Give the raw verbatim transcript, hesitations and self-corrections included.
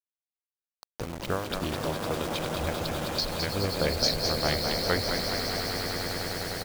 The majority of village activities nevertheless remain faithful.